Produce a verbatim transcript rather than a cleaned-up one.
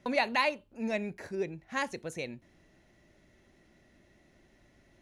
ผมอยากได้เงินคืน ห้าสิบเปอร์เซ็นต์